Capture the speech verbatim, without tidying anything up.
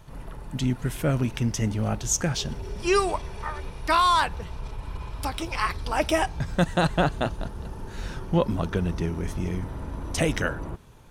Do you prefer we continue our discussion? You are God! Fucking act like it! What am I gonna do with you? Take her.